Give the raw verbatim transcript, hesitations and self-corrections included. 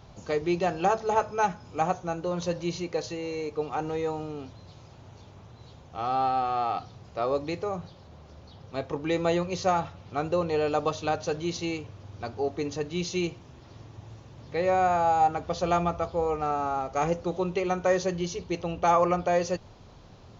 Kaibigan, lahat-lahat na. Lahat nandoon sa G C kasi kung ano yung uh, tawag dito. May problema yung isa. Nandoon, nilalabas lahat sa G C. Nag-open sa G C. Kaya nagpasalamat ako na kahit kukunti lang tayo sa G C, pitong tao lang tayo sa